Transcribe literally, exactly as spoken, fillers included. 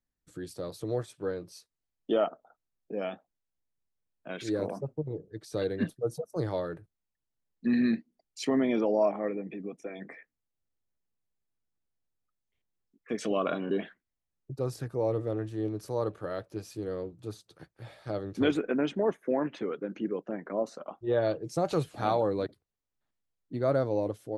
freestyle, so more sprints. Yeah, yeah. That's yeah, cool. It's definitely exciting. It's, it's definitely hard. Mm-hmm. Swimming is a lot harder than people think. It takes a lot of energy. It does take a lot of energy, and it's a lot of practice, you know, just having to. And there's, and there's more form to it than people think also. Yeah, it's not just power. Like, you got to have a lot of form.